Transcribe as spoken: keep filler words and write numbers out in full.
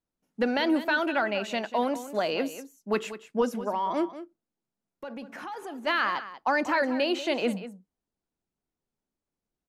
The men who founded our nation owned slaves, which was wrong. But because of that, our entire nation is